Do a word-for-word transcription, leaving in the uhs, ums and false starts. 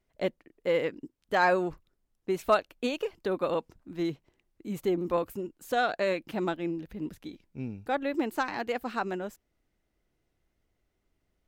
at øh, der er jo, hvis folk ikke dukker op ved i stemmeboksen, så øh, kan Marine Le Pen måske mm. godt løbe med en sejr, og derfor har man også